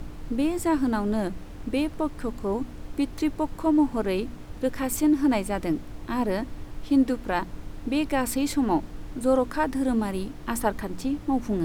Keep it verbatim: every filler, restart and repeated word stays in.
बे जाहोनावनो बे पक्षखौ पितृ पक्ष महरै रोखासिन होनाय जादों आरो हिन्दुफ्रा बे गासै समाव जर'खा धोरोमारि आसारखान्थि मावफुङो।